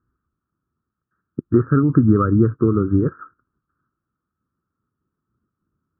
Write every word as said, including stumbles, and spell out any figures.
¿Es algo que llevarías todos los días?